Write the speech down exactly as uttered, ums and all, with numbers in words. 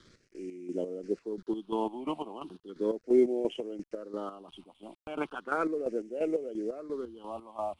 y la verdad que fue un poquito duro, pero bueno, entre todos pudimos solventar la, la situación. De rescatarlo, de atenderlo, de ayudarlo, de llevarlos a,